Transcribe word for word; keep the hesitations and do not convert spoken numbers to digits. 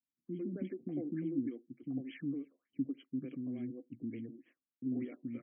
O yüzden çok komşumuz yoktu. Komşu çocukları falan yoktu benim uyakta.